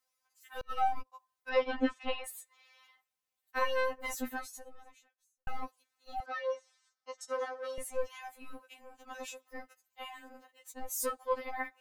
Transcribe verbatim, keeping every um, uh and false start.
So, right in this case, uh, this refers to the mothership. So, you guys, it's been amazing to have you in the mothership group, and it's been so cool to interact.